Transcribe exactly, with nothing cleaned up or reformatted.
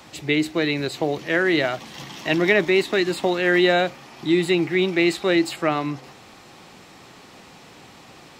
Base plating this whole area, and we're going to base plate this whole area using green base plates from